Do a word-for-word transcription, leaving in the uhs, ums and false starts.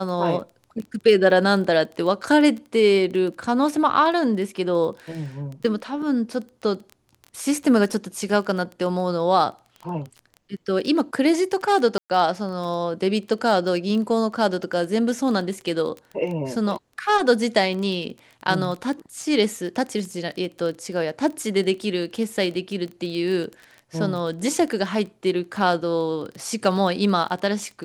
あはい。の、クイックペイだらなんだらって分かれてる可能性もあるんですけど、うんうん。でも多分ちょっとシステムがちょっと違うかなって思うのは、はい。えっと、今クレジットカードとか、そのデビットカード、銀行のカードとか全部そうなんですけど、ええ。そのカード自体にあのうん。タッチレス、タッチレスじゃない、えっと、違うや、タッチでできる、決済できるっていう、そうん。の磁石が入ってるカードしかもう今新しく